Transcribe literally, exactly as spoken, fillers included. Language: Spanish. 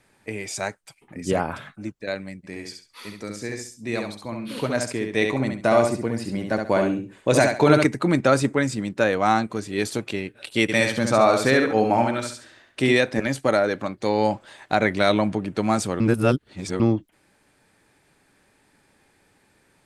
Exacto, exacto, Ya. literalmente eso. Entonces, digamos, con, con las que te he comentado así por encimita, ¿cuál? O sea, con lo que te he comentado así por encimita de bancos y esto, ¿qué, qué tenés pensado hacer? O más o menos, ¿qué idea tenés para de pronto arreglarla un poquito más o algo? Desde Eso.